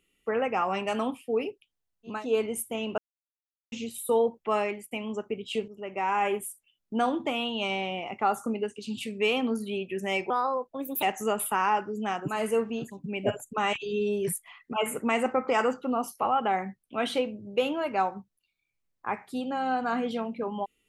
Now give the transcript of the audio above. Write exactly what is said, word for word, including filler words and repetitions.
super legal. Ainda não fui, mas que eles têm bastante de sopa, eles têm uns aperitivos legais. Não tem é, aquelas comidas que a gente vê nos vídeos, né? Igual os insetos assados, nada. Mas eu vi que são comidas mais, mais, mais apropriadas para o nosso paladar. Eu achei bem legal. Aqui na, na região que eu moro,